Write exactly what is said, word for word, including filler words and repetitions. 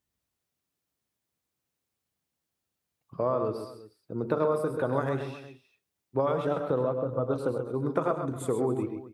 خالص. المنتخب اصلا كان وحش، بوحش اكتر واكتر، فبيخسر المنتخب السعودي.